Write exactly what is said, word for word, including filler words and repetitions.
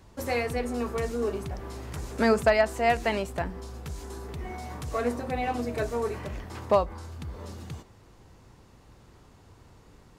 ¿Qué te gustaría hacer si no fueras futbolista? Me gustaría ser tenista. ¿Cuál es tu género musical favorito? Pop.